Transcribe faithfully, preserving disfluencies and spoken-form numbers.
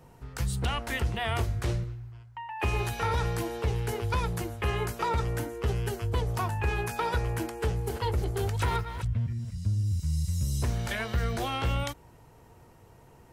Stop it now.